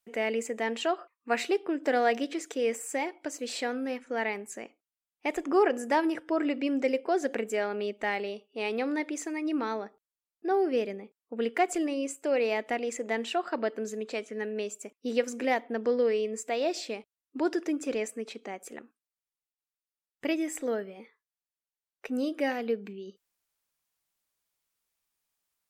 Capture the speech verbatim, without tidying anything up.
Алисы Даншох вошли культурологические эссе, посвященные Флоренции. Этот город с давних пор любим далеко за пределами Италии, и о нем написано немало. Но уверены, увлекательные истории от Алисы Даншох об этом замечательном месте, ее взгляд на былое и настоящее, будут интересны читателям. Предисловие. Книга о любви.